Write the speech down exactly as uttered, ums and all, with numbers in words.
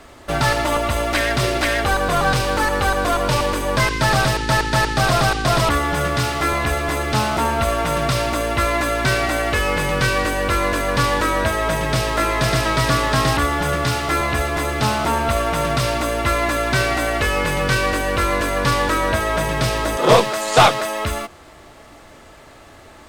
Rucksack!